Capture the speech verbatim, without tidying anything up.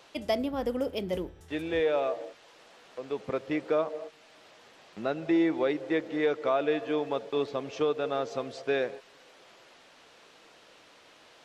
ಧನ್ಯವಾದಗಳು ಎಂದರು. ಜಿಲ್ಲೆಯ ಒಂದು ಪ್ರತೀಕ ನಂದಿ ವೈದ್ಯಕೀಯ ಕಾಲೇಜು ಮತ್ತು ಸಂಶೋಧನಾ ಸಂಸ್ಥೆ